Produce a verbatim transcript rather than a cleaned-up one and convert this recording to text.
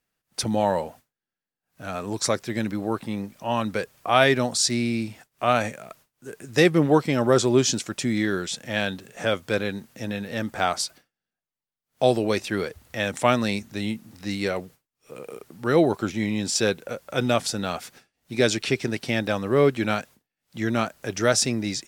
tomorrow. Uh, it looks like they're going to be working on, but I don't see, I, they've been working on resolutions for two years and have been in, in an impasse all the way through it. And finally, the, the uh, uh, rail workers union said, uh, enough's enough. You guys are kicking the can down the road. You're not, you're not addressing these